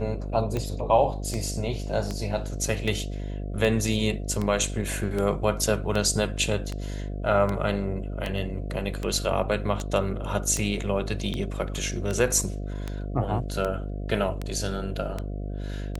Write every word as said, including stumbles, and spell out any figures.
An sich braucht sie es nicht. Also sie hat tatsächlich, wenn sie zum Beispiel für WhatsApp oder Snapchat ähm, ein, einen, eine größere Arbeit macht, dann hat sie Leute, die ihr praktisch übersetzen. Aha. Und äh, genau, die sind dann da